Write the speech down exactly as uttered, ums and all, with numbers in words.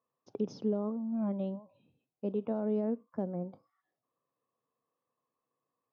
Its long-running editorial comment,